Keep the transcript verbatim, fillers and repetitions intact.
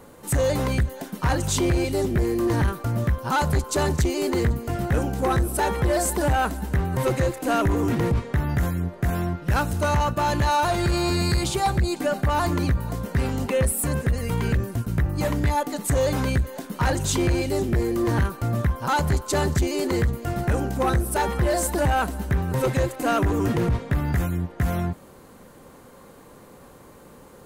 تني አልችልምና አጥቻንቺን እንኳን ሳቅደስታ ፈገግታውን ላፍታ ባላይሽ የሚገባኝ ድንገት ስትርቂኝ የሚያቅተኝ አልችልምና አጥቻንቺን እንኳን ሳቅደስታ ፈገግታውን